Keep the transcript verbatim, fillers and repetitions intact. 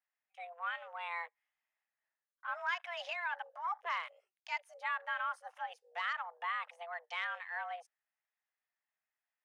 one where, unlikely hero of the bullpen, gets the job done. Also, the Phillies battled back as they were down early.